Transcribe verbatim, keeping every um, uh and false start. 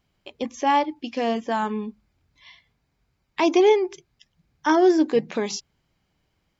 It's sad because um I didn't I was a good person.